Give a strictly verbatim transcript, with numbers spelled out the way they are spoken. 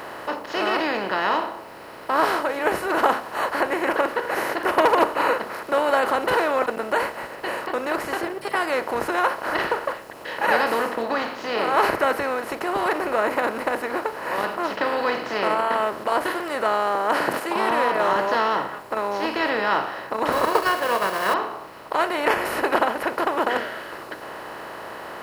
어, 찌개류인가요? 아, 이럴 수가. 아니, 이런. 너무, 너무 날 관통해버렸는데? 언니 혹시 심리학의 고수야? 내가 너를 보고 있지? 아, 나 지금 지켜보고 있는 거 아니야, 언니가 지금? 어, 지켜보고 있지? 아, 맞습니다. 찌개류예요. 아, 맞아. 어. 찌개류야. 두부가 들어가나요? 아니, 이럴 수가. 잠깐만.